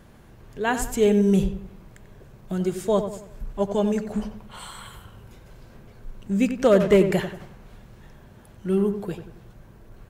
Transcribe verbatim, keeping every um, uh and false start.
Last year, May, on the fourth, Okomiku, Victor Dega, Lurukwe.